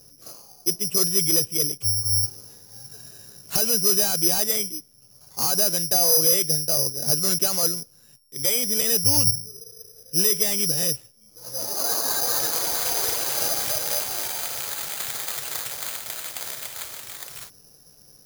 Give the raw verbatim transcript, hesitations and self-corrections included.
इतनी छोटी सी गिलसिया लेके। हस्बैंड सोचा अभी आ जाएंगी, आधा घंटा हो गया, एक घंटा हो गया। हस्बैंड क्या मालूम, गई थी लेने दूध, लेके आएंगी भैंस।